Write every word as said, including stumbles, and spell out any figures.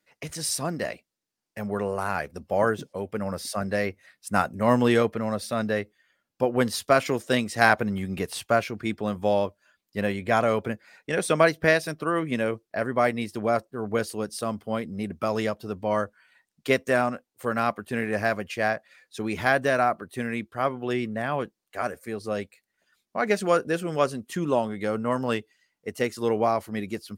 It's a Sunday, and we're live. The bar is open on a Sunday. It's not normally open on a Sunday, but when special things happen and you can get special people involved, you know, you got to open it. You know, somebody's passing through, you know, everybody needs to wet their whistle at some point and need to belly up to the bar, get down for an opportunity to have a chat. So we had that opportunity probably now. It, God, it feels like, well, I guess what this one wasn't too long ago. Normally it takes a little while for me to get some